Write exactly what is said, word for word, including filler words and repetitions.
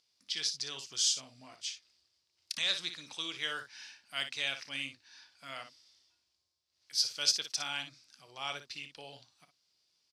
just deals with so much. As we conclude here, uh, Kathleen, uh, it's a festive time. A lot of people